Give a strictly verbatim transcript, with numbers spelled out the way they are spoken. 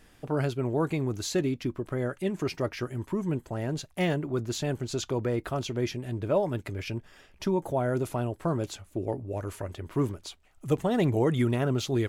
Developer has been working with the city to prepare infrastructure improvement plans and with the San Francisco Bay Conservation and Development Commission to acquire the final permits for waterfront improvements. The Planning Board unanimously